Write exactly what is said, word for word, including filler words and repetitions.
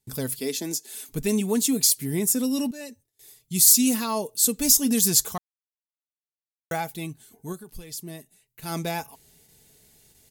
clarifications. But then you once you experience it a little bit, you see how. So basically, there's this card crafting, worker placement, combat.